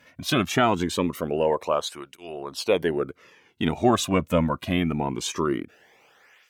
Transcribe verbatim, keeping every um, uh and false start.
instead of challenging someone from a lower class to a duel, instead they would, you know, horsewhip them or cane them on the street.